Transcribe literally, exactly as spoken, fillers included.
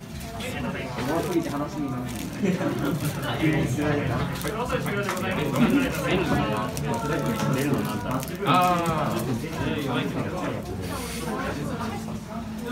多すぎて話にならない。ああ。